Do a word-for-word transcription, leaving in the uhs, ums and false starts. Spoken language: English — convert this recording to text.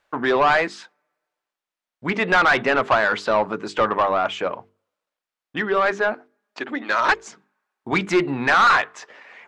realize we did not identify ourselves at the start of our last show. You realize that? Did we not? We did not.